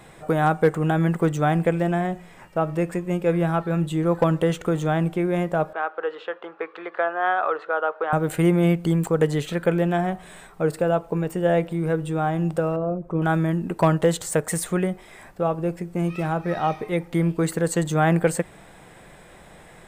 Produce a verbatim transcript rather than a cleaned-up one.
आपको यहाँ पे टूर्नामेंट को ज्वाइन कर लेना है। तो आप देख सकते हैं कि अभी यहाँ पे हम जीरो कॉन्टेस्ट को ज्वाइन किए हुए हैं। तो आपको यहाँ पर रजिस्टर टीम पे क्लिक करना है और उसके बाद आपको यहाँ पे फ्री में ही टीम को रजिस्टर कर लेना है। और उसके बाद आपको मैसेज आया कि you have join the tournament contest successfully. तो आप देख सकते हैं कि यहाँ पे आप एक टीम को इस तरह से ज्वाइन कर सकते